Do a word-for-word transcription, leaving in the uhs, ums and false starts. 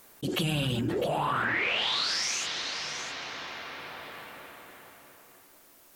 Game on.